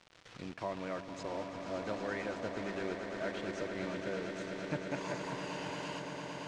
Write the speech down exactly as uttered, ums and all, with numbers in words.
in Conway, Arkansas. Uh, don't worry, it has nothing to do with actually sucking on toads.